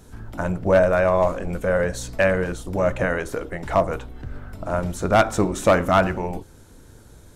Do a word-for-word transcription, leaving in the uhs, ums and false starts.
and where they are in the various areas, the work areas that have been covered. Um, so that's all so valuable.